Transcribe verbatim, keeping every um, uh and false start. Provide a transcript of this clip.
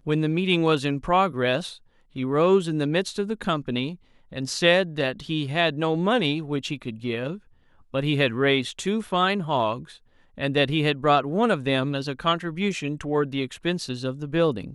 When the meeting was in progress, he rose in the midst of the company and said that he had no money which he could give, but he had raised two fine hogs, and that he had brought one of them as a contribution toward the expenses of the building.